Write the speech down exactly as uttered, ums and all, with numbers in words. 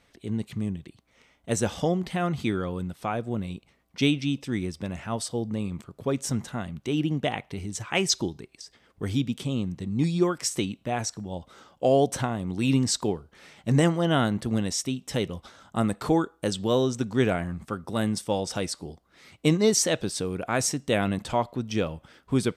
in the community. As a hometown hero in the five one eight, J G three has been a household name for quite some time, dating back to his high school days, where he became the New York State basketball all-time leading scorer, and then went on to win a state title on the court as well as the gridiron for Glens Falls High School. In this episode, I sit down and talk with Joe, who is a